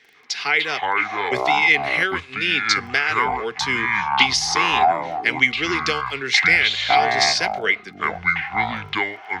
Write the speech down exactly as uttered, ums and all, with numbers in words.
tied up with the inherent need to matter or to be seen, and we really don't understand how to separate the two.